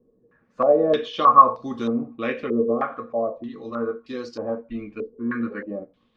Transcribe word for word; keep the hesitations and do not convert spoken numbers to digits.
Syed Shahabuddin later revived the party, although it appears to have been disbanded again.